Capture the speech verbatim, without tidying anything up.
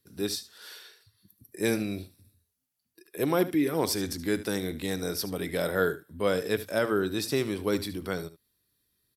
This and it might be. I don't say it's a good thing again that somebody got hurt, but if ever, this team is way too dependent.